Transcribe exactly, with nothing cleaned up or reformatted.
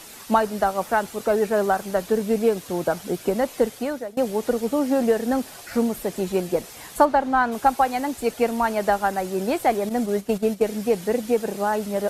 Майдындағы Франкфурт әуежайларында дүрбелең туды. Өйткені тіркеу және отырғызу жүйелерінің жұмысы тежелген. Салдарынан компанияның тек Германияда ғана емес, әлемнің өзге елдерінде бірде-бір лайнері